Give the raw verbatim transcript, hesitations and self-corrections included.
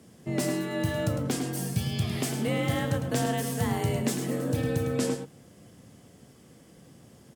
Never thought I'd find